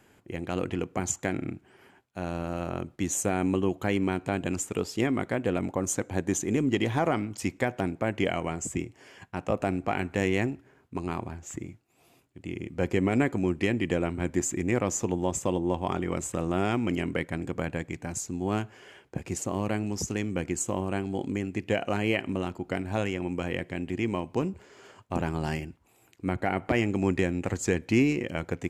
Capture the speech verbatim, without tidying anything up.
yang kalau dilepaskan uh, bisa melukai mata dan seterusnya, maka dalam konsep hadis ini menjadi haram jika tanpa diawasi atau tanpa ada yang mengawasi. Jadi bagaimana kemudian di dalam hadis ini Rasulullah Shallallahu Alaihi Wasallam menyampaikan kepada kita semua, bagi seorang muslim, bagi seorang mukmin tidak layak melakukan hal yang membahayakan diri maupun orang lain. Maka apa yang kemudian terjadi ketika